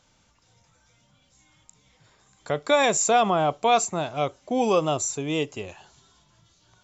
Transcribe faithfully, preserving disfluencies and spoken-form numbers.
какая самая опасная акула на свете